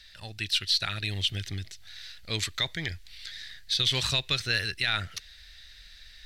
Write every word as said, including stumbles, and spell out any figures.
al dit soort stadions met, met overkappingen. Dus dat is wel grappig. De, ja...